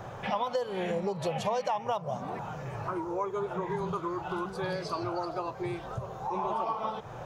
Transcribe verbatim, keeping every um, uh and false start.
আমাদের লোকজন সবাই তো আমরা আমরা ওয়ার্ল্ড কাপে ট্রফি কোনটা ধরতে হচ্ছে সামনে ওয়ার্ল্ড কাপ আপনি কোন দল